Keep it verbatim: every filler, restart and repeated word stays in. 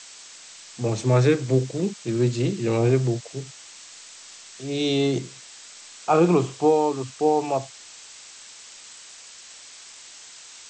Bon, je mangeais beaucoup, je veux dire, je mangeais beaucoup. Et avec le sport, le sport m'a